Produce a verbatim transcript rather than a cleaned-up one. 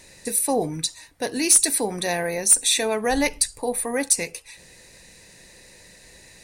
Deformed, but least deformed areas show a relict porphyritic